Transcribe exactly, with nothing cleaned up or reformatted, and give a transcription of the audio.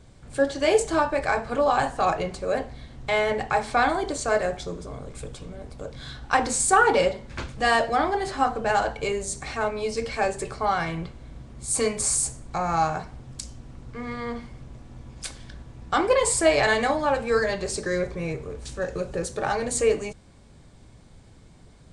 For today's topic, I put a lot of thought into it, and I finally decided, actually it was only like fifteen minutes, but I decided that what I'm going to talk about is how music has declined since, uh, mm, I'm going to say, and I know a lot of you are going to disagree with me for, with this, but I'm going to say at least